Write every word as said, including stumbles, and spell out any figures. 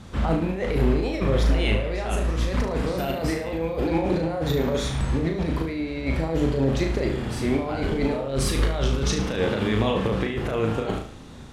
A ne, nije baš tako, evo ja sam prošetala godina, ali ne mogu da nađem baš ljudi koji kažu da ne čitaju, ima oni koji ne... Svi kažu da čitaju, kad bi malo propitali to...